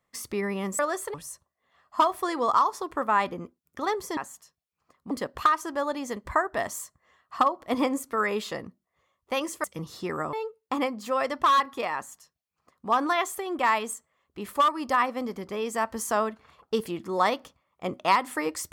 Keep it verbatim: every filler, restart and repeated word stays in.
experience for listeners. Hopefully, we'll also provide a glimpse into possibilities and purpose, hope, and inspiration. Thanks for and hero and enjoy the podcast. One last thing, guys, before we dive into today's episode, if you'd like an ad-free experience